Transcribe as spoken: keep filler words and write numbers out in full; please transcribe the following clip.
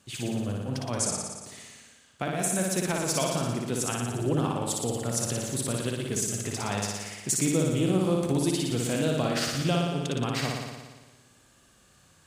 Wohnungen und Häuser. Beim ersten F C Kaiserslautern gibt es einen Corona-Ausbruch, das hat der Fußball-Drittligist mitgeteilt. Es gebe mehrere positive Fälle bei Spielern und im Mannschaft.